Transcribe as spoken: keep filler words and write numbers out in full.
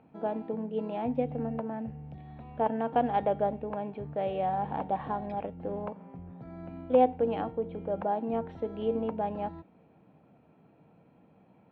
gantung gini aja teman-teman, karena kan ada gantungan juga ya, ada hanger tuh. Lihat punya aku juga banyak segini banyak.